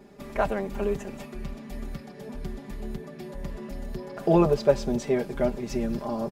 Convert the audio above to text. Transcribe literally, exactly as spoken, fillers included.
gathering pollutants. All of the specimens here at the Grunt Museum are